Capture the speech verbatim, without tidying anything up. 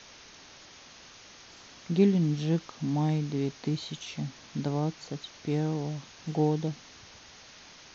геленджик май две тысячи двадцать первого года